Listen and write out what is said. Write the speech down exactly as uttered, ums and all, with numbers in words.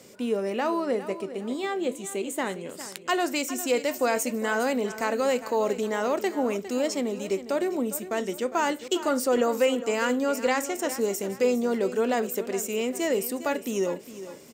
Tío de la U desde que tenía dieciséis años. A los diecisiete fue asignado en el cargo de coordinador de juventudes en el directorio municipal de Yopal y con solo veinte años, gracias a su desempeño, logró la vicepresidencia de su partido.